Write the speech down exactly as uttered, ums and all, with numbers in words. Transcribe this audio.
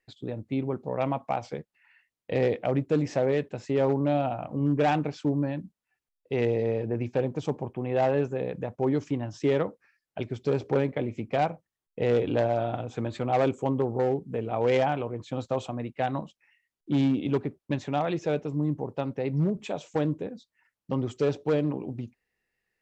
estudiantil o el programa PASE. Eh, ahorita Elizabeth hacía una, un gran resumen eh, de diferentes oportunidades de, de apoyo financiero al que ustedes pueden calificar. Eh, la, se mencionaba el fondo R O W de la O E A, la Organización de Estados Americanos, y, y lo que mencionaba Elizabeth es muy importante. Hay muchas fuentes donde ustedes pueden ubicar